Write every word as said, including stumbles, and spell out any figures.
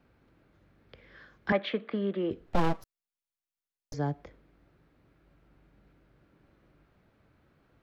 а четыре назад.